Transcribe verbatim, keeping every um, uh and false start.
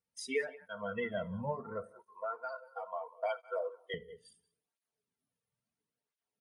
de manera molt reformada amb el pas del temps.